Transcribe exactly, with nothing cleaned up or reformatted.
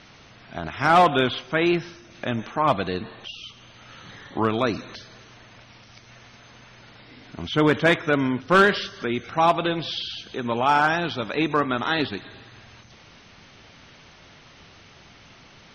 And how does faith and providence relate? And so we take them first, the providence in the lives of Abram and Isaac.